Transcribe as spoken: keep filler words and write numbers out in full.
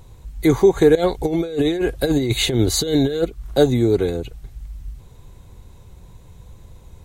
Ikukra umarir ad yekcem s anar ad yurar.